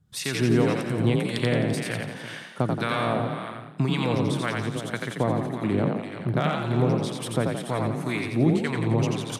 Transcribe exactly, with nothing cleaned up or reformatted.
Все живем в некой реальности, когда мы не можем с вами запускать рекламу в Гугле, да, мы не можем запускать рекламу в Фейсбуке, мы не можем запускать